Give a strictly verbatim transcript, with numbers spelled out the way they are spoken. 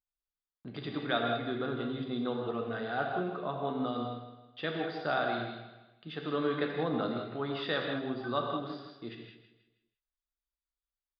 Kicsit ugrálunk időben, ugye Nizsnyij Novgorodnál jártunk, ahonnan Csebokszárij, ki se tudom őket mondani, Poisevu, Zlatusz és